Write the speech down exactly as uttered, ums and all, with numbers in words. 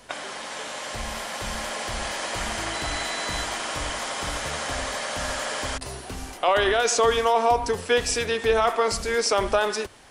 Alright guys, so you know how to fix it if it happens to you. Sometimes it